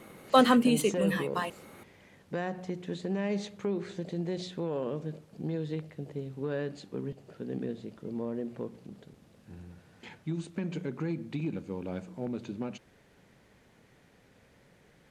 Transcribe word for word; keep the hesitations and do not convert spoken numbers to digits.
ตอนทำทีสิทธิ์มึงหายไป But it was a nice proof that in this war that music and the words were written for the music were more important. Mm. You spent a great deal of your life, almost as much